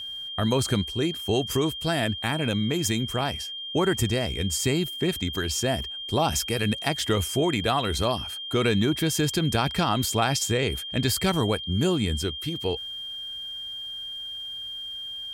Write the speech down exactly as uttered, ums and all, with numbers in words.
Our most complete foolproof plan at an amazing price. Order today and save fifty percent, plus get an extra forty dollars off. Go to Nutrisystem.com slash save and discover what millions of people